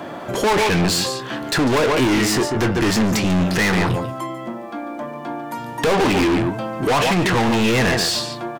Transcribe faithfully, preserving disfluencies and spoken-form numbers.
portions to what is the Byzantine family. W. Washingtonianus.